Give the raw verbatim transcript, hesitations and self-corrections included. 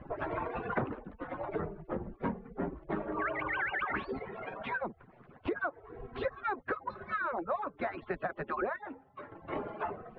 Jump! Jump! Jump! Come on! All gangsters have to do that.